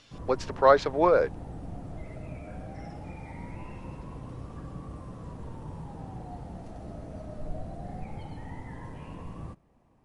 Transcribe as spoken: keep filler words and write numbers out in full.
What's the price of wood?